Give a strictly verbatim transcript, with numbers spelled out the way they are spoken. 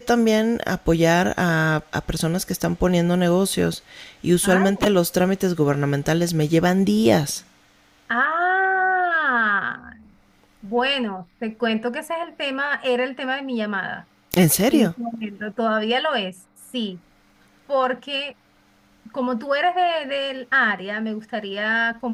también apoyar a, a personas que están poniendo negocios y usualmente ah. los trámites gubernamentales me llevan días. Ah, bueno, te cuento que ese es el tema, era el tema de mi llamada. ¿En En serio? este momento, todavía lo es, sí, porque como tú eres de- del área, me gustaría